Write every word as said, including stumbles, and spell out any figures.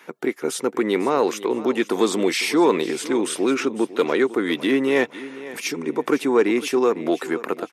прекрасно понимал, что он будет возмущен, если услышит, будто мое поведение в чем-либо противоречило букве протокола.